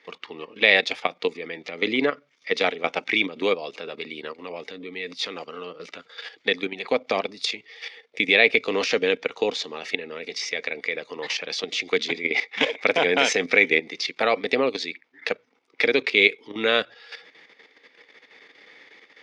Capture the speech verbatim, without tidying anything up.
opportuno. Lei ha già fatto ovviamente Avelina, è già arrivata prima due volte ad Avelina, una volta nel duemiladiciannove, una volta nel duemilaquattordici. Ti direi che conosce bene il percorso, ma alla fine non è che ci sia granché da conoscere, sono cinque giri praticamente sempre identici, però mettiamolo così, cap- credo che una